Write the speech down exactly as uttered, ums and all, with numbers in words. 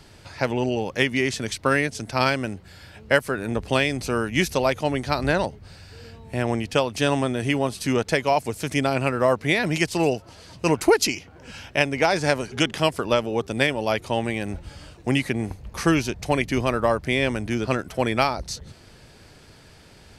have a little aviation experience and time and effort, and the planes are used to Lycoming Continental. And when you tell a gentleman that he wants to uh, take off with fifty-nine hundred R P M, he gets a little, little twitchy. And the guys have a good comfort level with the name of Lycoming, and when you can cruise at twenty-two hundred R P M and do the one hundred twenty knots,